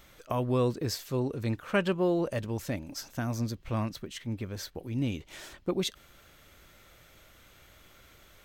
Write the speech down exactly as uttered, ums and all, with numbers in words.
Our world is full of incredible edible things, thousands of plants which can give us what we need, but which